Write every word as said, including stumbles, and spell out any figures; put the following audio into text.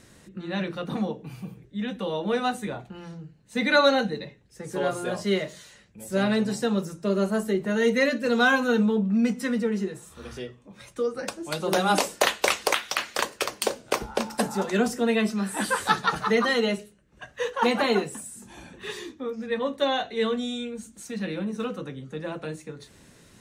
になる方もいるとは思いますが、うん、セクラバなんでね、セクラバだしツアーメンとしてもずっと出させていただいてるっていうのもあるので、もうめちゃめちゃ嬉しいです。嬉しい。おめでとうございます。おめでとうございます。僕たちをよろしくお願いします。出たいです。出たいです。本当に本当はよにんスペシャルよにん揃った時に撮りたかったんですけど、